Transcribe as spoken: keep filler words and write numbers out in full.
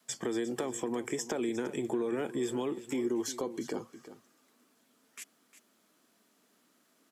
Es presenta en forma cristal·lina, incolora i és molt higroscòpica.